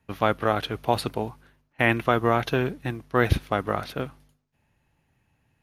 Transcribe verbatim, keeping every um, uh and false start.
of vibrato possible: hand vibrato and breath vibrato.